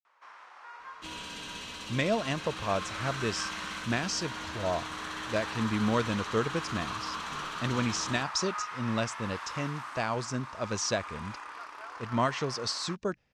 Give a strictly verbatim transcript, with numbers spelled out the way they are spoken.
Male amphipods have this massive claw that can be more than a third of its mass, and when he snaps it in less than a ten thousandth of a second, it marshals a super